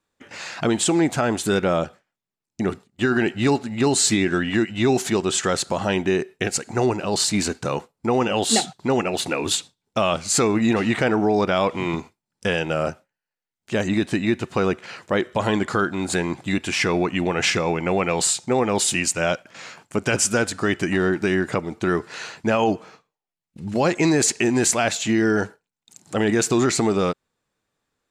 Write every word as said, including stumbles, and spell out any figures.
I mean, so many times that, uh, you know, you're going to, you'll, you'll see it or you you'll feel the stress behind it. And it's like, no one else sees it though. No one else, no, no one else knows. Uh, so, you know, you kind of roll it out and, and, uh, yeah, you get to, you get to play like right behind the curtains and you get to show what you want to show and no one else, no one else sees that. But that's, that's great that you're, that you're coming through. Now, what in this, in this last year, I mean, I guess those are some of the,